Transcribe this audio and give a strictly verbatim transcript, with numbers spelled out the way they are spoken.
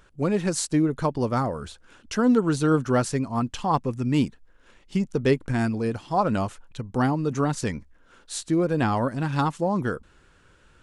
When it has stewed a couple of hours, turn the reserve dressing on top of the meat. Heat the bake pan lid hot enough to brown the dressing. Stew it an hour and a half longer.